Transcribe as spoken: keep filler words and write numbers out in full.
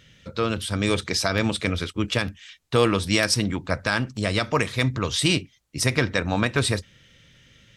A todos nuestros amigos que sabemos que nos escuchan todos los días en Yucatán y allá, por ejemplo, sí, dice que el termómetro se